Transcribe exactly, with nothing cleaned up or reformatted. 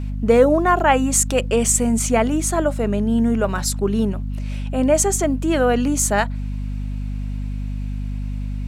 de una raíz que esencializa lo femenino y lo masculino. En ese sentido, Elisa